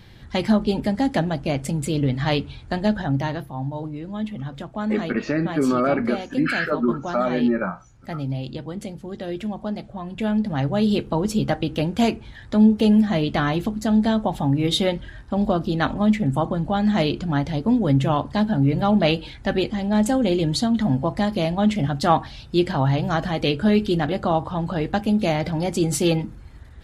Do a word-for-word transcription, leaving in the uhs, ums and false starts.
係構建更加緊密嘅政治聯繫、更加強大嘅防務與安全合作關係同埋持久嘅經濟夥伴關係。近年嚟，日本政府對中國軍力擴張同埋威脅保持特別警惕。東京係大幅增加國防預算，通過建立安全夥伴關係同埋提供援助，加強與歐美，特別係亞洲理念相同國家嘅安全合作，以求喺亞太地區建立一個抗拒北京嘅統一戰線。